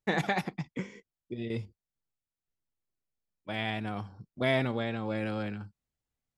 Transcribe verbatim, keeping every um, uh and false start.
Sí. Bueno, bueno, bueno, bueno, bueno.